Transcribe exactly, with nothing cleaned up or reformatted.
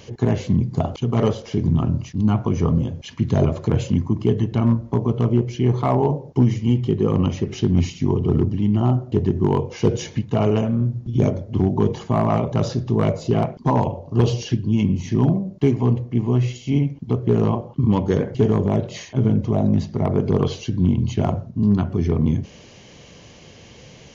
Kraśnika trzeba rozstrzygnąć na poziomie szpitala w Kraśniku, kiedy tam pogotowie przyjechało, później kiedy ono się przemieściło do Lublina, kiedy było przed szpitalem, jak długo trwała ta sytuacja. Po rozstrzygnięciu tych wątpliwości dopiero mogę kierować ewentualnie sprawę do rozstrzygnięcia na poziomie